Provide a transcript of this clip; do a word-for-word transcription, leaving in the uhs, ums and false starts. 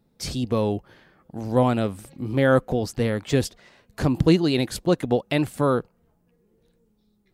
Tebow run of miracles there, just completely inexplicable. And for